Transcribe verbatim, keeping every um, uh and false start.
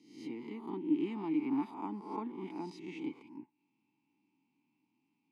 Zelte konnten ehemalige Nachbarn voll und ganz bestätigen.